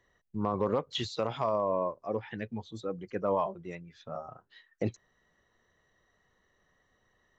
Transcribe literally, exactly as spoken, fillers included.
ما جربتش الصراحة أروح هناك مخصوص قبل كده وأقعد يعني. فأنت